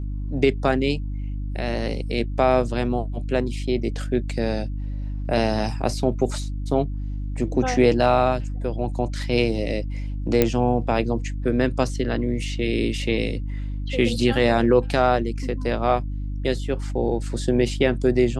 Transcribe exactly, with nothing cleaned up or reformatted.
dépanner euh, et pas vraiment planifier des trucs euh, euh, à cent pour cent. Du coup, ouais. tu es là, tu peux rencontrer euh, des gens. Par exemple, tu peux même passer la nuit chez, chez, chez je dirais, un local, et cetera. Bien sûr, il faut, faut se méfier un peu des gens.